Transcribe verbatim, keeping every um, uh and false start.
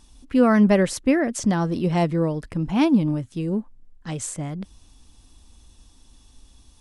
"Hope you are in better spirits now that you have your old companion with you," I said.